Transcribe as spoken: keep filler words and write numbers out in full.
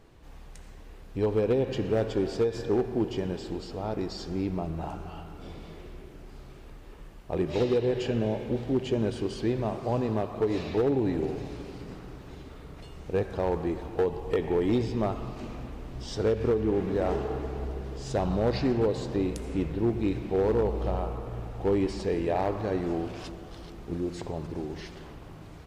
I ove reči, braćo i sestre, upućene su u stvari svima nama. Ali bolje rečeno, upućene su svima onima koji boluju, rekao bih, od egoizma, srebroljublja, samoživosti i drugih poroka koji se javljaju u ljudskom društvu.